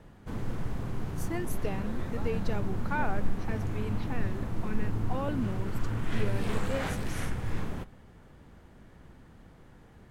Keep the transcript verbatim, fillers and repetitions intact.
Since then, the Deja Vu card has been held on an almost yearly basis.